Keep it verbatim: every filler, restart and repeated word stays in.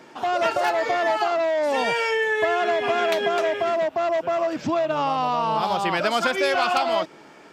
¡Palo, palo, palo, palo! ¡Palo, palo, palo, palo, palo, palo y fuera! Vamos, si metemos este, pasamos.